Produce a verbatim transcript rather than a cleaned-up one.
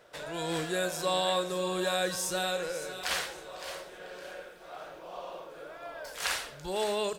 روی زانویش سر برد